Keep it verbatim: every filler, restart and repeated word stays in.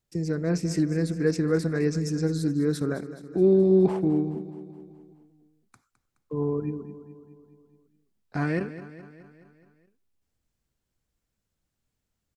Sin sonar, si Silvina supiera silbar, sonaría sin cesar su silbido solar. Uh, uh. A ver.